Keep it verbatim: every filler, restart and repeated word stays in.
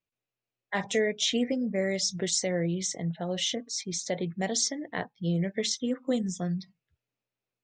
After achieving various bursaries and fellowships he studied medicine at the University of Queensland.